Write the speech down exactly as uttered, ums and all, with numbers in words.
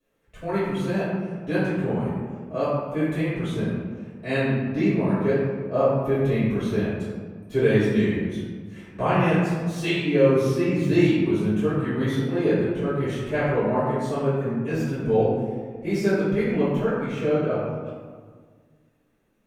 twenty percent. Dentacoin up fifteen percent. And D-Market up fifteen percent. Today's news. Binance C E O C Z was in Turkey recently at the Turkish Capital Market Summit in Istanbul. He said the people of Turkey showed a